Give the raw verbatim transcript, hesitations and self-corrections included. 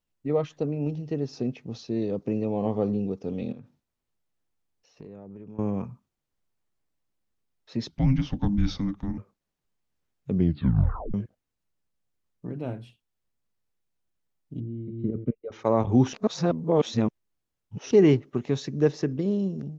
E eu acho também muito interessante você aprender uma nova língua também, né? Você abre uma. Você expande a sua cabeça, né, cara? É bem interessante. Verdade. Eu queria E aprender a falar russo. Nossa, é bom, assim, não querer, porque eu sei que deve ser bem.